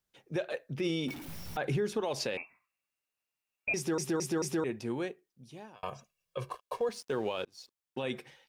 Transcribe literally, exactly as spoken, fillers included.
The the uh, here's what I'll say. Is there is there is there is there to do it? Yeah, of course there was. Like